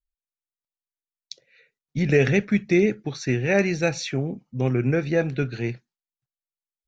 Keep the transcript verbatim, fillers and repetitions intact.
Il est réputé pour ses réalisations dans le neuvième degré.